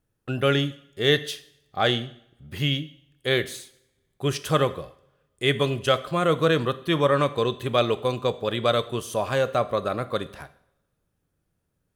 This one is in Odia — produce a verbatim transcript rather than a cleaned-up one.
କୁଣ୍ଡଳୀ ଏଚ୍ ଆଇ ଭି ଏଡ୍ସ, କୁଷ୍ଠରୋଗ ଏବଂ ଯକ୍ଷ୍ମା ରୋଗରେ ମୃତ୍ୟୁବରଣ କରୁଥିବା ଲୋକଙ୍କ ପରିବାରକୁ ସହାୟତା ପ୍ରଦାନ କରିଥାଏ ।